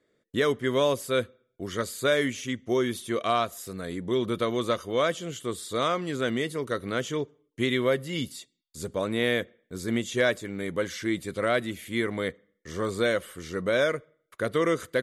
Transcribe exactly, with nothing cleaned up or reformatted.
Я упивался ужасающей повестью Адсона и был до того захвачен, что сам не заметил, как начал переводить, заполняя замечательные большие тетради фирмы «Жозеф Жебер», в которых так